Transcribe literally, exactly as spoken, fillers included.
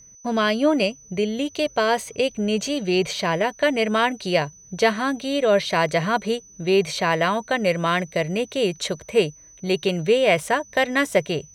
हुमायूँ ने दिल्ली के पास एक निजी वेधशाला का निर्माण किया, जहाँगीर और शाहजहाँ भी वेधशालाओं का निर्माण करने के इच्छुक थे, लेकिन वे ऐसा कर न सके।